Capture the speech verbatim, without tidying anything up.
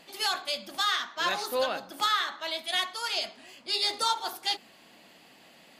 Четвертое, два по русскому, два по литературе и недопуск.